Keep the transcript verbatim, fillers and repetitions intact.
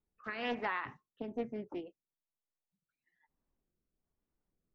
Higher that consistency.